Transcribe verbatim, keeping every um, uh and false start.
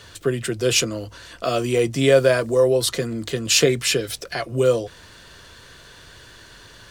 It's pretty traditional. Uh, the idea that werewolves can, can shapeshift at will.